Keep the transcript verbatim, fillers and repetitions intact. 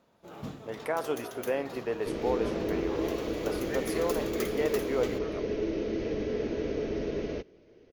Nel caso di studenti delle scuole superiori, la situazione richiede più aiuto.